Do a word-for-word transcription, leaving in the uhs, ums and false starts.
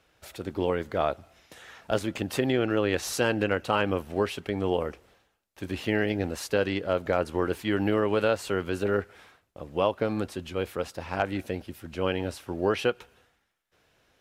to the glory of God. As we continue and really ascend in our time of worshiping the Lord through the hearing and the study of God's word. If you're newer with us or a visitor, uh, welcome. It's a joy for us to have you. Thank you for joining us for worship.